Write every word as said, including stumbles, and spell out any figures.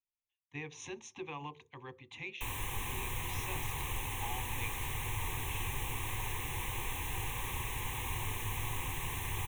They have since developed a reputation for being obsessed with all things British.